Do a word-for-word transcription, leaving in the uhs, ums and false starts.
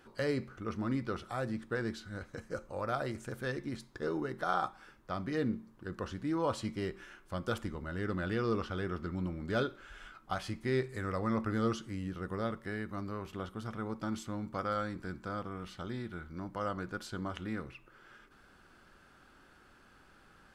Ape, los monitos, Agix, Pedex, Orai, C F X, T V K, también el positivo, así que fantástico, me alegro, me alegro de los alegros del mundo mundial. Así que enhorabuena a los premiados y recordar que cuando las cosas rebotan son para intentar salir, no para meterse más líos.